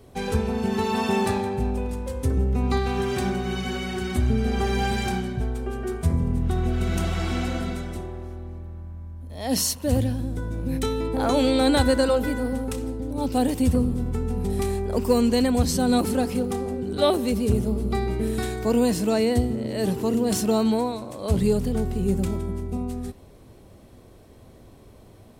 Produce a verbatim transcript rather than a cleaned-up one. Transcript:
Espera, aún la nave del olvido no ha partido. No condenemos al naufragio lo vivido. Por nuestro ayer, por nuestro amor, yo te lo pido.